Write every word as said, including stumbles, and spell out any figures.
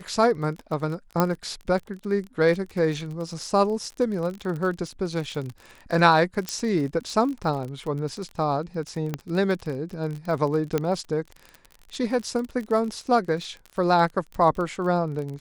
excitement of an unexpectedly great occasion was a subtle stimulant to her disposition, and I could see that sometimes when Missus Todd had seemed limited and heavily domestic, she had simply grown sluggish for lack of proper surroundings.